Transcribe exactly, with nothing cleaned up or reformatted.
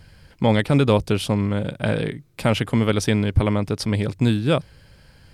många kandidater som eh, kanske kommer väljas in i parlamentet som är helt nya.